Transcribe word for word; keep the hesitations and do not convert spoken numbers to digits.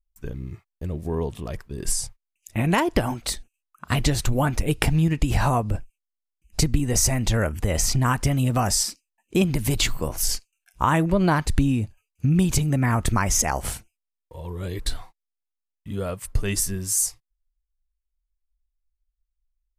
them in a world like this. And I don't. I just want a community hub to be the center of this, not any of us individuals. I will not be meeting them out myself. All right. You have places